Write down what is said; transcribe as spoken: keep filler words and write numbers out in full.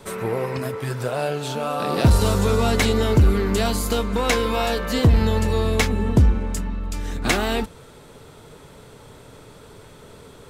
Полная педаль жал. Я с тобой в одинокую, я с тобой в одинокую.